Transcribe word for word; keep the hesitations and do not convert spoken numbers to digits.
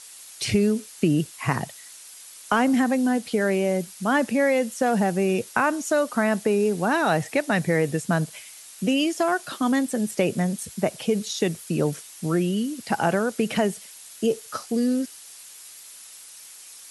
to be had. I'm having my period. My period's so heavy. I'm so crampy. Wow, I skipped my period this month. These are comments and statements that kids should feel free to utter because it clues